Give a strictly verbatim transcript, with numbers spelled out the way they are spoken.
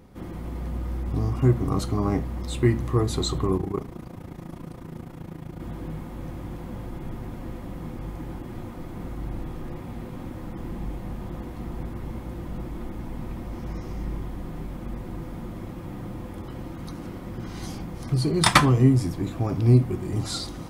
I'm hoping that's going to like speed the process up a little bit. Because it is quite easy to be quite neat with these.